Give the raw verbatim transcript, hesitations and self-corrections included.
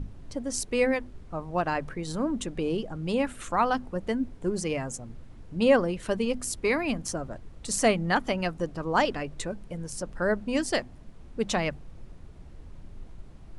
to the spirit of what I presume to be a mere frolic with enthusiasm, merely for the experience of it, to say nothing of the delight I took in the superb music, which I have